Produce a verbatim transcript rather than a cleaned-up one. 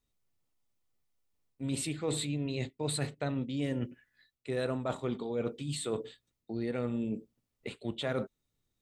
Mis hijos y mi esposa están bien, quedaron bajo el cobertizo, pudieron escuchar